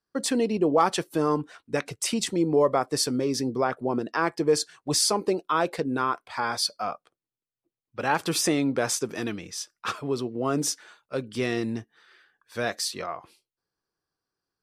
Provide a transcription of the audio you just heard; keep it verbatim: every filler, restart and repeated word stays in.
opportunity to watch a film that could teach me more about this amazing Black woman activist was something I could not pass up. But after seeing Best of Enemies, I was once again vexed, y'all.